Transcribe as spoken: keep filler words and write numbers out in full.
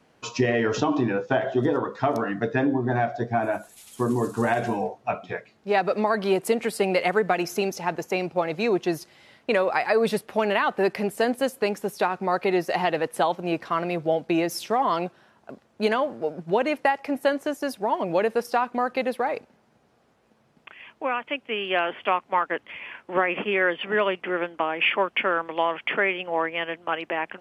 J or something to the effect. You'll get a recovery, but then we're going to have to kind of sort of more gradual uptick. Yeah, but Margie, it's interesting that everybody seems to have the same point of view, which is, you know, I, I was just pointed out the consensus thinks the stock market is ahead of itself and the economy won't be as strong. You know, what if that consensus is wrong? What if the stock market is right? Well, I think the uh, stock market right here is really driven by short-term, a lot of trading-oriented money back and